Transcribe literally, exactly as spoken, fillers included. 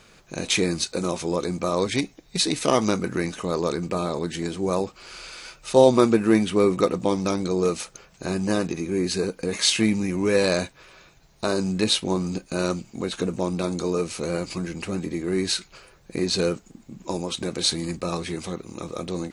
uh, chains an awful lot in biology. You see five-membered rings quite a lot in biology as well. Four-membered rings where we've got a bond angle of uh, ninety degrees are, are extremely rare, and this one, um, where it's got a bond angle of uh, one hundred twenty degrees, is uh, almost never seen in biology. In fact, I don't think